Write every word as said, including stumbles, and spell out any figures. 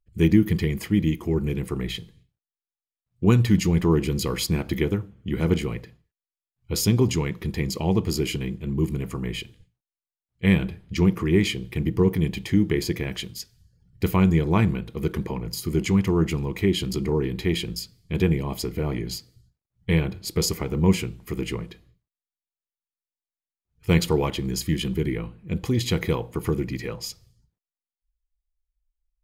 They do contain three D coordinate information. When two joint origins are snapped together, you have a joint. A single joint contains all the positioning and movement information. And joint creation can be broken into two basic actions. Define the alignment of the components through the joint origin locations and orientations, and any offset values, and specify the motion for the joint. Thanks for watching this Fusion video, and please check help for further details.